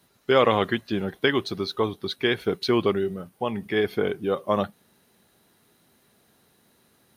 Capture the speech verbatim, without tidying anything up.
Pearahakütina tegutsedes kasutas Gefe pseudonüüme Juan Gefe ja Ana.